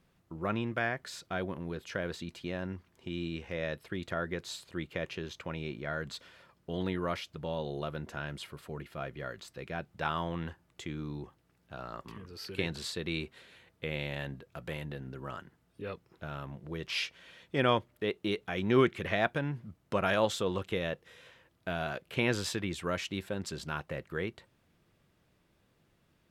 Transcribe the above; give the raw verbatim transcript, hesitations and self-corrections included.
running backs, I went with Travis Etienne. He had three targets, three catches, twenty-eight yards, only rushed the ball eleven times for forty-five yards. They got down to um, Kansas City. Kansas City and abandoned the run. Yep. Um, which, you know, it, it, I knew it could happen, but I also look at uh, Kansas City's rush defense is not that great.